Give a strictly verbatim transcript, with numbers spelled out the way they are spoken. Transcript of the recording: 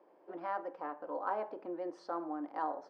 even have the capital. I have to convince someone else